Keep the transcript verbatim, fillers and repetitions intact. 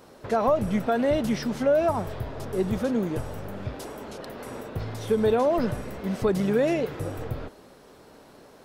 Carottes, du panais, du chou-fleur et du fenouil. Ce mélange, une fois dilué,